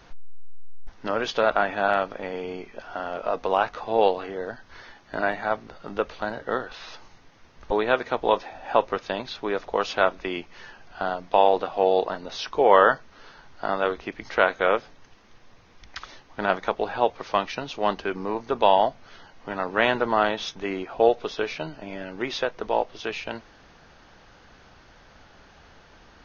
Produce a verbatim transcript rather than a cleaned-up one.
Notice that I have a, uh, a black hole here, and I have the planet Earth. Well, we have a couple of helper things. We of course have the uh, ball, the hole, and the score uh, that we're keeping track of. We're going to have a couple of helper functions, one to move the ball. We're going to randomize the hole position and reset the ball position.